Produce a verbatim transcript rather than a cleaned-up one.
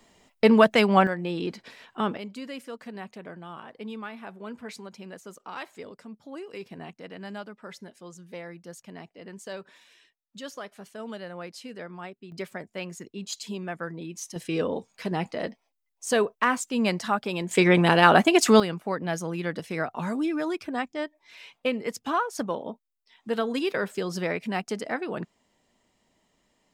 in what they want or need? Um, and do they feel connected or not? And you might have one person on the team that says, I feel completely connected, and another person that feels very disconnected. And so just like fulfillment in a way too, there might be different things that each team member needs to feel connected. So asking and talking and figuring that out, I think it's really important as a leader to figure out, are we really connected? And it's possible that a leader feels very connected to everyone.